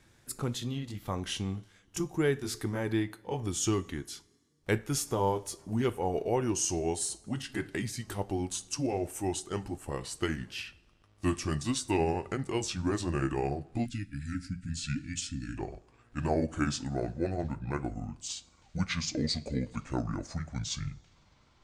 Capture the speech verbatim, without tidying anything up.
continuity function to create the schematic of the circuit. At the start, we have our audio source, which get A C coupled to our first amplifier stage. The transistor and L C resonator built up a high frequency oscillator, in our case around one hundred megahertz, which is also called the carrier frequency.